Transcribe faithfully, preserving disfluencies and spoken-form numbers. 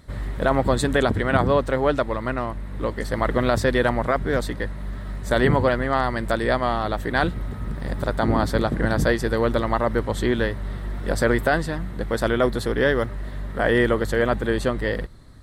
éramos conscientes de las primeras dos o tres vueltas, por lo menos lo que se marcó en la serie, éramos rápidos, así que salimos con la misma mentalidad a la final. Eh, tratamos de hacer las primeras seis, siete vueltas lo más rápido posible y, y hacer distancia. Después salió el auto de seguridad y bueno, ahí lo que se vio en la televisión que